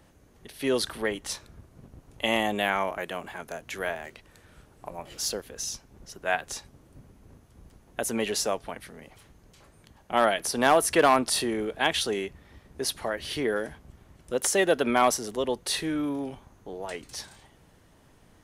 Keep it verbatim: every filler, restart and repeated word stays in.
It feels great. And now I don't have that drag along the surface. So that, that's a major sell point for me. Alright, so now let's get on to actually this part here. Let's say that the mouse is a little too light.